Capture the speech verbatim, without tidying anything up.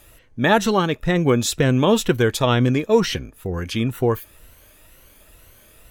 Magellanic penguins spend most of their time in the ocean, foraging for